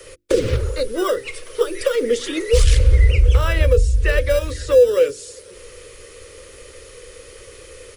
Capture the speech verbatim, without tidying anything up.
It worked! My time machine worked! I am a Stegosaurus!